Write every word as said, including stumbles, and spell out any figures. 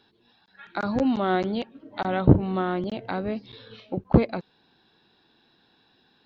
ahumanye arahumanye abe ukwe atuje